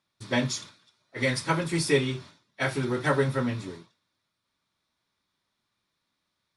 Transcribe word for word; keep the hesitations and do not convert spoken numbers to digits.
benched against Coventry City after recovering from injury.